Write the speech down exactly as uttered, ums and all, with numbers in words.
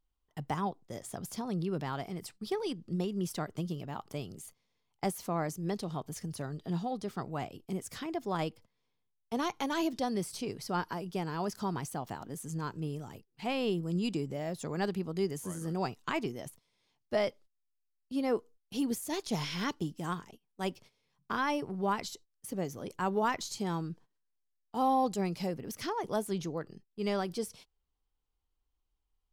about this. I was telling you about it, and it's really made me start thinking about things as far as mental health is concerned in a whole different way. And it's kind of like, and I and I have done this too. So I, I again, I always call myself out. This is not me like, hey, when you do this or when other people do this, this right, is annoying. I do this. But, you know, he was such a happy guy. Like I watched, supposedly, I watched him all during COVID. It was kind of like Leslie Jordan, you know, like just